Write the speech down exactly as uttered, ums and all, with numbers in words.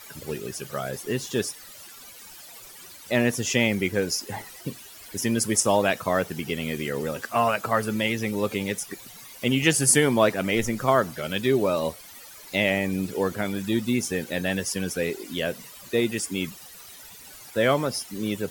completely surprised. It's just, and it's a shame because as soon as we saw that car at the beginning of the year, we we're like, oh, that car's amazing looking. It's, and you just assume like amazing car, gonna do well, and or gonna do decent. And then as soon as they, yeah, they just need, they almost need to